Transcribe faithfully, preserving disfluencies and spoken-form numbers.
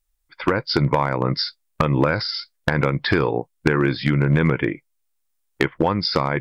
threats and violence unless and until there is unanimity. If one side